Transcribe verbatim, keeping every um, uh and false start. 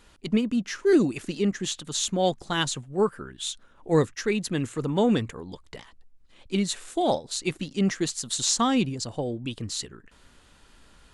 It may be true if the interests of a small class of workers or of tradesmen for the moment are looked at. It is false if the interests of society as a whole be considered.